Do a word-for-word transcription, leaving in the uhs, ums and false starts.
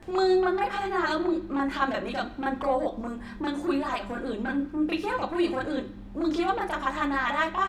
มึงมันไม่พัฒนาแล้วมึงมันทำแบบนี้กับมันโกหกมึงมันคุยไลน์กับคนอื่นมันมันไปเที่ยวกับผู้หญิงคนอื่นมึงคิดว่ามันจะพัฒนาได้ปะ